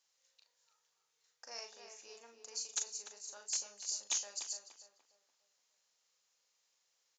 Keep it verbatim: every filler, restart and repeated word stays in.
керри фильм тысяча девятьсот семьдесят шесть